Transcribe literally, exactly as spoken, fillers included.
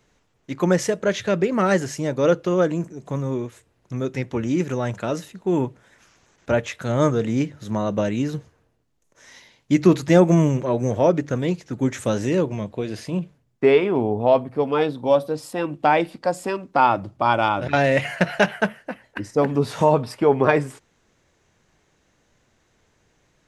E comecei a praticar bem mais, assim. Agora eu tô ali, quando, no meu tempo livre, lá em casa, fico praticando ali os malabarismos. E tu, tu tem algum, algum hobby também que tu curte fazer? Alguma coisa assim? Tenho, o hobby que eu mais gosto é sentar e ficar sentado, parado. Ah, é. Esse é um dos hobbies que eu mais